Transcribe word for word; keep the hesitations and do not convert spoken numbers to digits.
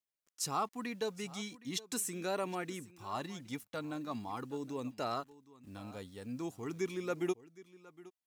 ಚಾಪುಡಿ ಡಬ್ಬಿಗಿ ಇಷ್ಟ್ ಸಿಂಗಾರ ಮಾಡಿ ಭಾರೀ ಗಿಫ್ಟ್ ಅನ್ನಂಗ ಮಾಡ್ಬೌದು ಅಂತ ನಂಗ ಎಂದೂ ಹೊಳ್ದಿರ್ಲಿಲ್ಲ ಬಿಡು.